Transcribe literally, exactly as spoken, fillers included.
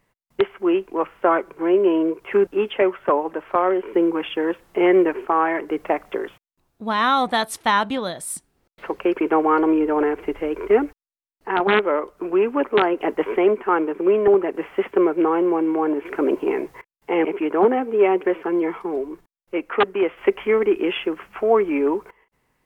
This week, we'll start bringing to each household the fire extinguishers and the fire detectors. Wow, that's fabulous. It's okay if you don't want them, you don't have to take them. However, we would like, at the same time, because we know that the system of nine one one is coming in, and if you don't have the address on your home, it could be a security issue for you.